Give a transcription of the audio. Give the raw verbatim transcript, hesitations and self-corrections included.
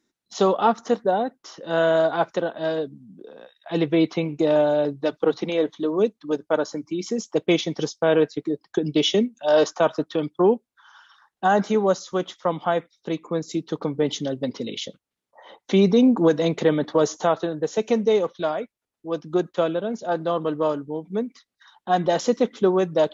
So after that, uh, after uh, elevating uh, the peritoneal fluid with paracentesis, the patient's respiratory condition uh, started to improve, and he was switched from high frequency to conventional ventilation. Feeding with increment was started on the second day of life with good tolerance and normal bowel movement, and the ascitic fluid that